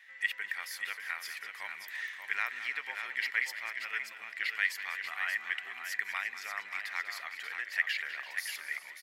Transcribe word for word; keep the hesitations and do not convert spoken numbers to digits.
Ich bin Carsten Löpp, herzlich willkommen. Wir laden jede Woche Gesprächspartnerinnen und Gesprächspartner ein, mit uns gemeinsam die tagesaktuelle Textstelle auszulegen.